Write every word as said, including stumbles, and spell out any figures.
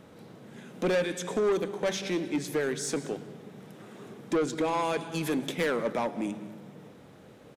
But at its core, the question is very simple. Does God even care about me?